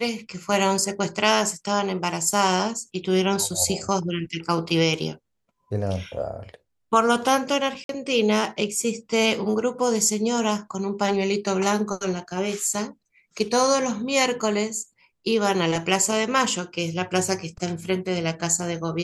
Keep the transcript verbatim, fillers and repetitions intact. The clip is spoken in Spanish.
mujeres que fueron secuestradas estaban embarazadas y tuvieron sus Oh, hijos durante el cautiverio. qué lamentable. Por lo tanto, en Argentina existe un grupo de señoras con un pañuelito blanco en la cabeza que todos los miércoles iban a la Plaza de Mayo, que es la plaza que está enfrente de la Casa de Gobierno